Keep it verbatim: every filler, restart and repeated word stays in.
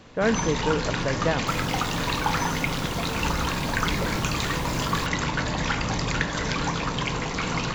Turn Saker upside down.